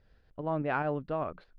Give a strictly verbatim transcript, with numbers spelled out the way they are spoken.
along the Isle of Dogs.